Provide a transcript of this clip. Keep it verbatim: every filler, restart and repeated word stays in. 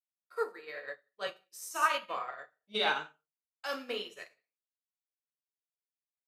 career, like, sidebar. Yeah. Amazing.